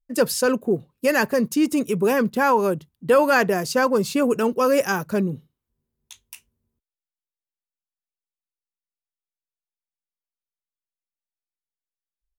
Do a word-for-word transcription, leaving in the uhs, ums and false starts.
Salko yana kan titin Ibrahim Tayo Road, daura da shagon Shehu Ɗan Ƙwarai a Kano.